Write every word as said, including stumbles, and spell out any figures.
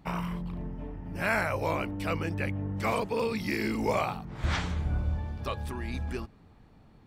Now I'm coming to gobble you up. The three billion.